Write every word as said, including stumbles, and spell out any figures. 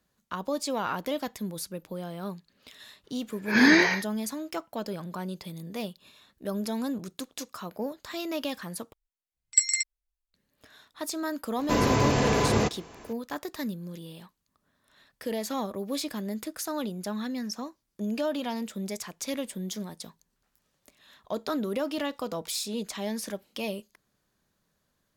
아버지와 아들 같은 모습을 보여요. 이 부분은 명정의 성격과도 연관이 되는데 명정은 무뚝뚝하고 타인에게 간섭 하지만 그러면서도 배려심이 깊고 따뜻한 인물이에요. 그래서 로봇이 갖는 특성을 인정하면서 은결이라는 존재 자체를 존중하죠. 어떤 노력이랄 것 없이 자연스럽게